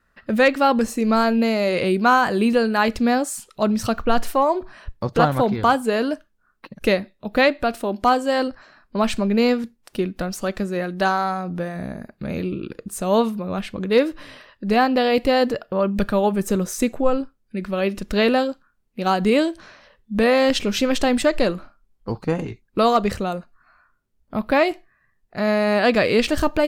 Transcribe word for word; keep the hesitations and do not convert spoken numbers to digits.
וכבר בסימן אימה, Little Nightmares, עוד משחק פלטפורם, פלטפורם פאזל, כן, אוקיי, פלטפורם פאזל, ממש מגניב, כאילו אתה משחק כזה ילדה במעיל צהוב, ממש מגניב, די underrated, אבל בקרוב יצא לו סיקוול, אני כבר ראיתי את הטריילר, נראה אדיר, ב-שלושים ושתיים שקל. אוקיי. לא רע בכלל. אוקיי? רגע, יש לך פליי